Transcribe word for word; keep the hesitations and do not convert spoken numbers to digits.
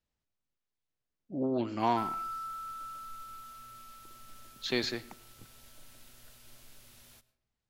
Uh, no. Sí, sí.